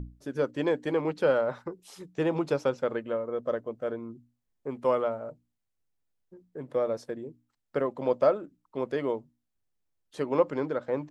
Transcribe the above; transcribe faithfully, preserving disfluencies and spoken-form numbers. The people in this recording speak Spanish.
Sí, o sea, tiene, tiene mucha, tiene mucha salsa Rick, la verdad, para contar en, en toda la, en toda la serie. Pero como tal, como te digo, según la opinión de la gente,